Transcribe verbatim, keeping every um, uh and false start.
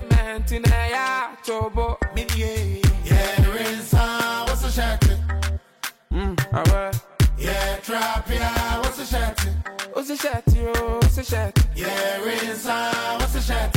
Mentina ya tobo. Mini yeah, rinsa, what's a shatty? Hmm, alright. Yeah, trap ya, what's a shatty? What's a shatty? Oh, what's a shatty? Yeah, rinsa, what's a shatty?